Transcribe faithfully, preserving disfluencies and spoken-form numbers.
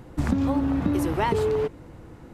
Hope is irrational.